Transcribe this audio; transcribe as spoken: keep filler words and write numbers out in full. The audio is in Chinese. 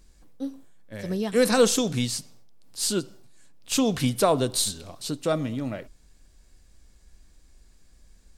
嗯，怎么样？因为它的树皮是是树皮造的纸啊，是专门用来